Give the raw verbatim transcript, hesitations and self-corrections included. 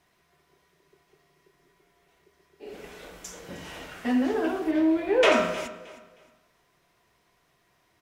And now, here we go.